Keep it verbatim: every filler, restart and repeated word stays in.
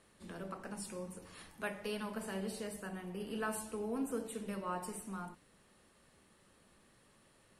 ఉంటారు పక్కన stones. But నేను ఒక సజెస్ట్ చేస్తానండి, ఇలా స్టోన్స్ వచ్చుండే వాచెస్ మాత్రం